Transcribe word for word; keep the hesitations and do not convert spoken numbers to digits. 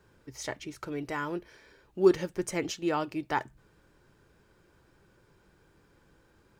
with statues coming down, would have potentially argued that